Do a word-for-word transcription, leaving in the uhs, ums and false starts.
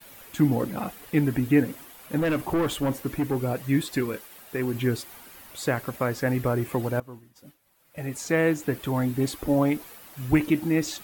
to Morgoth in the beginning. And then, of course, once the people got used to it, they would just sacrifice anybody for whatever reason. And it says that during this point, wickedness